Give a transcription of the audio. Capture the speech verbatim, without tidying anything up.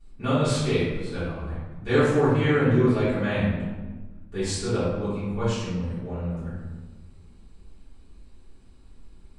"None escape," said I. "Therefore hear and do as I command." They stood up, looking questioningly at one another.